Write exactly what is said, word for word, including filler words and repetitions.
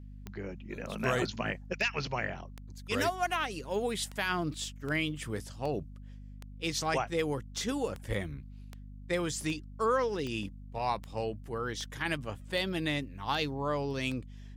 good, you know, That's and that right. was my that was my out. You know what I always found strange with Hope? It's like what? There were two of him. There was the early Bob Hope, where he's kind of effeminate and eye-rolling,